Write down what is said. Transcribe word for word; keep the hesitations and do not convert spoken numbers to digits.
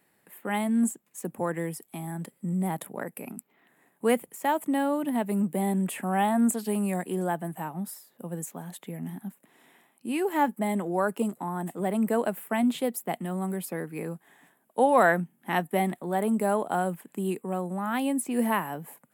friends, supporters, and networking. With South Node having been transiting your eleventh house over this last year and a half, you have been working on letting go of friendships that no longer serve you, or have been letting go of the reliance you have